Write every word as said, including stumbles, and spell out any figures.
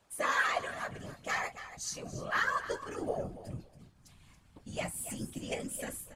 Saíram a brincar de um lado para o outro. E assim, crianças,